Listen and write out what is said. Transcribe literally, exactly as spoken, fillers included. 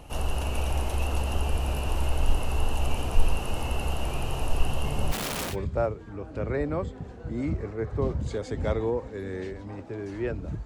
Los terrenos y el resto se hace cargo eh, el Ministerio de Vivienda.